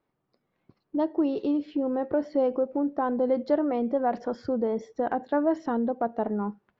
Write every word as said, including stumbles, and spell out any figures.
Da qui il fiume prosegue puntando leggermente verso sud-est, attraversando Paternò.